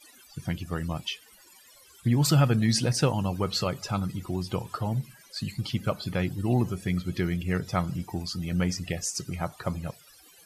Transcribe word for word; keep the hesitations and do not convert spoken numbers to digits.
So thank you very much. We also have a newsletter on our website, talent equals dot com, so you can keep up to date with all of the things we're doing here at Talent Equals and the amazing guests that we have coming up.